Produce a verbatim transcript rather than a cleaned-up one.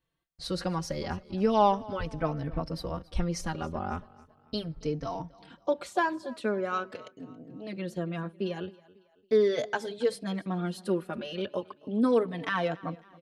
så ska man säga, jag mår inte bra när du pratar så. Kan vi snälla bara inte idag. Och sen så tror jag, nu kan du säga om jag har fel, i, alltså just när man har en stor familj och normen är ju att man